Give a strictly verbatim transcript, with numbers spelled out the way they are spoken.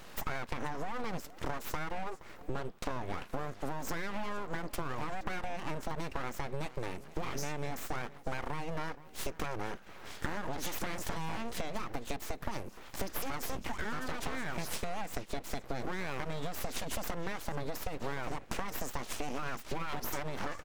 Performance Professional Mentor. Rosario Mentor. Everybody infonya me as a nickname. My name is uh, Marina Chicana. Oh, was your first time? Yeah, the Gypsy Queen. The Gypsy Queen? Oh, she is a Gypsy Queen. Wow. I mean, you said she's just a mess. I mean, you see, wow, the prices that she has. Wow. I mean, her,